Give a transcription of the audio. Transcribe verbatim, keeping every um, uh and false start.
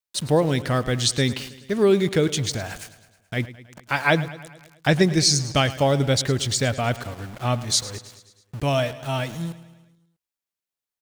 most importantly, Carp, I just think you have a really good coaching staff. I, I, I, I think this is by far the best coaching staff I've covered, obviously. But uh,